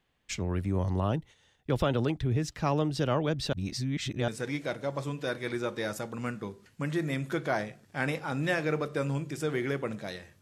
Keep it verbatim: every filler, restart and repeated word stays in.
Review online. You'll find a link to his columns at our website. नैसर्गिक अर्कापासून तयार केली जाते असं आपण म्हणतो. म्हणजे नेमकं काय आणि अन्य अगरबत्त्यांहून तिचं वेगळेपण काय आहे?